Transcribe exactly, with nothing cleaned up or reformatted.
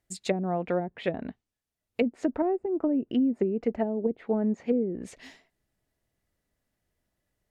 general direction. It's surprisingly easy to tell which one's his.